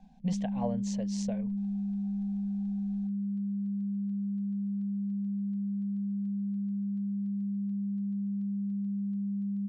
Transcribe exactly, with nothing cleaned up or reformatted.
Mister Allen says so.